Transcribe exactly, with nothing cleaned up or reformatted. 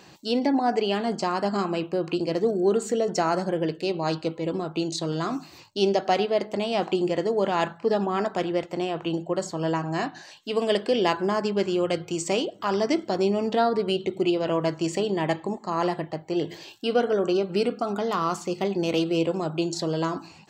இந்த மாதிரியான ஜாதக அமைப்பு அப்படிங்கிறது ஒரு சில ஜாதகர்களுக்கே வாய்க்கப்பெறும் அப்படின்னு சொல்லலாம். இந்த பரிவர்த்தனை அப்படிங்கிறது ஒரு அற்புதமான பரிவர்த்தனை அப்படின்னு கூட சொல்லலாங்க. இவங்களுக்கு லக்னாதிபதியோட திசை அல்லது பதினொன்றாவது வீட்டுக்குரியவரோட திசை நடக்கும் காலகட்டத்தில் இவர்களுடைய விருப்பங்கள் ஆசைகள் நிறைவேறும் அப்படின்னு சொல்லலாம்.